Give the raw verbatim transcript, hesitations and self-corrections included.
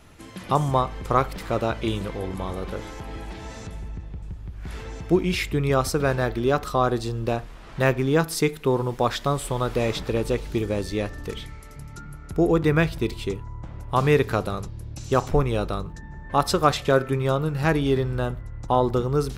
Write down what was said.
amma praktikada eyni olmalıdır. Bu iş dünyası və nəqliyyat xaricində nəqliyyat sektorunu başdan sona dəyişdirəcək bir vəziyyətdir. Bu o deməkdir ki, Amerikadan, Yaponiyadan, açıq-aşkar dünyanın hər yerindən aldığınız